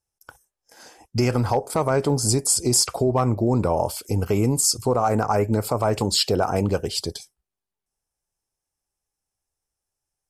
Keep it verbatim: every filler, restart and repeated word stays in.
Deren Hauptverwaltungssitz ist Kobern-Gondorf, in Rhens wurde eine eigene Verwaltungsstelle eingerichtet.